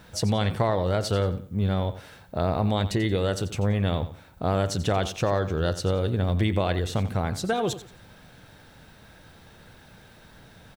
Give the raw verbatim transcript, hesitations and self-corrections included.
That's a Monte Carlo. That's a, you know, uh, a Montego. That's a Torino. Uh, that's a Dodge Charger. That's a, you know, a B-body of some kind. So that was